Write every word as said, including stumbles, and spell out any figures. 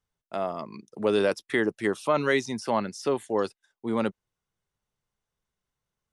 um, whether that's peer-to-peer fundraising, so on and so forth. We want to